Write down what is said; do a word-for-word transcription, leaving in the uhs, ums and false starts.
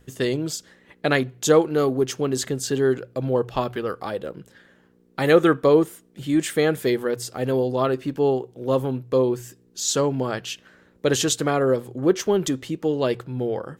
things, and I don't know which one is considered a more popular item. I know they're both huge fan favorites. I know a lot of people love them both so much, but it's just a matter of which one do people like more.